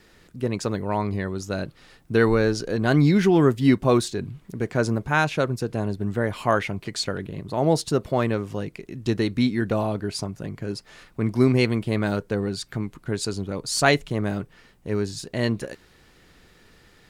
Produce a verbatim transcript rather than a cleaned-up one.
getting something wrong here was that there was an unusual review posted because in the past, Shut Up and Sit Down has been very harsh on Kickstarter games, almost to the point of like, did they beat your dog or something? Because when Gloomhaven came out, there was com- criticisms about Scythe came out. It was, and